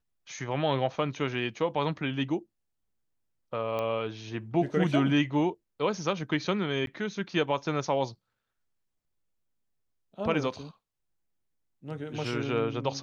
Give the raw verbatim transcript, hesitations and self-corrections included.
Je suis vraiment un grand fan, tu vois. J'ai, tu vois, par exemple, les Lego. Euh, j'ai Tu beaucoup de collectionnes? Lego. Ouais, c'est ça, je collectionne, mais que ceux qui appartiennent à Star Wars, Ah pas ouais, les ok. autres. Ok, moi Je, je, j'adore je...